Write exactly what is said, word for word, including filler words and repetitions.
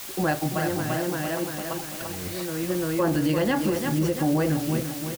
como me acompaña, acompaña, madera, madera, cuando llega allá, pues dice como bueno, bueno, bueno.